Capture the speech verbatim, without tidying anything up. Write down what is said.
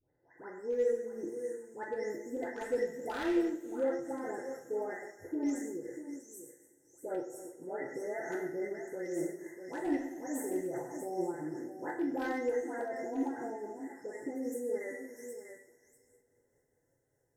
I really, I've been, you know, I've been buying your product for ten years. So right there, I'm demonstrating. I didn't, I didn't give you a whole lot of money. I've been buying your product on my own for ten years.